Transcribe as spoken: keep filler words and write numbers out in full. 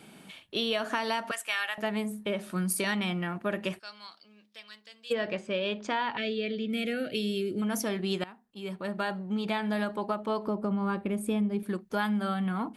Y ojalá pues que ahora también eh, funcione, ¿no? Porque es como, mm, tengo entendido que se echa ahí el dinero y uno se olvida y después va mirándolo poco a poco cómo va creciendo y fluctuando, ¿no?